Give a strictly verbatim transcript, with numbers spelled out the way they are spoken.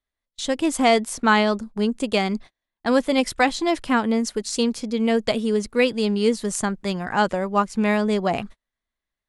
shook his head, smiled, winked again, and with an expression of countenance which seemed to denote that he was greatly amused with something or other, walked merrily away.